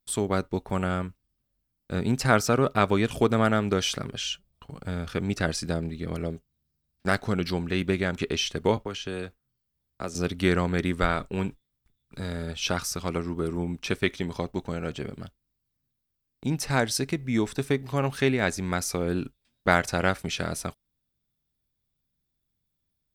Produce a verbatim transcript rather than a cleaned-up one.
صحبت بکنم. این ترس رو اوایل خود منم داشتمش، خیلی میترسیدم دیگه، حالا نکنه جمله‌ای بگم که اشتباه باشه از نظر گرامری و اون شخص حالا روبروم چه فکری میخواد بکنه راجع به من. این ترسه که بیفته فکر میکنم خیلی از این مسائل برطرف میشه اصلا.